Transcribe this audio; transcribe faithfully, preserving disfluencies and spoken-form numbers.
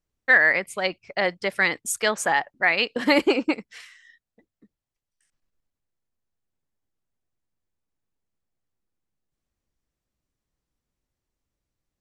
Sure, it's like a different skill set, right?